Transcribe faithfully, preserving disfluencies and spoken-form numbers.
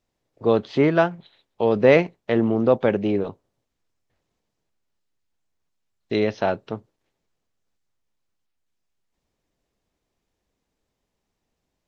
Godzilla o D, El Mundo Perdido. Sí, exacto.